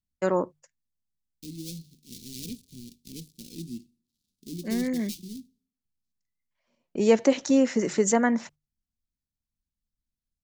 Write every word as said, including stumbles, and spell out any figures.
اختيارات. ايوه عرفتها عرفتها ايه دي؟ قولي كده امم التاني. هي بتحكي في, في زمن